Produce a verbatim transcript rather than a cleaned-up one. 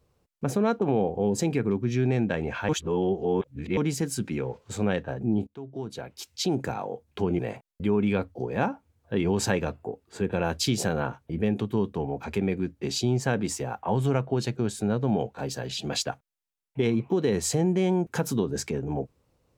まあ、その後もせんきゅうひゃくろくじゅうねんだいに廃止と料理設備を備えた日東紅茶キッチンカーを投入ね、料理学校や洋裁学校、それから小さなイベント等々も駆け巡って新サービスや青空紅茶教室なども開催しました。で、一方で宣伝活動ですけれども、